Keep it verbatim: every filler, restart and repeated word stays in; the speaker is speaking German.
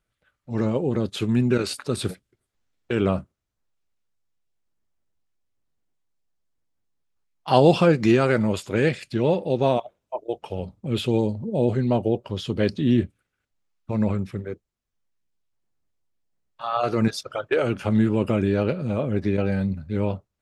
Oder, oder zumindest, also Fehler. Auch Algerien hast recht, ja, aber Marokko. Also auch in Marokko, soweit ich da noch informiert. Ah, dann ist sogar die El Camus war Galer- äh, Algerien, ja.